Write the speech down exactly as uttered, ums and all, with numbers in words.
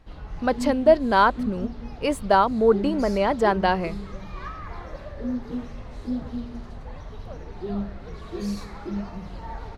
ਮਛੰਦਰ ਨਾਥ ਨੂੰ ਇਸ ਦਾ ਮੋਢੀ ਮੰਨਿਆ ਜਾਂਦਾ ਹੈ।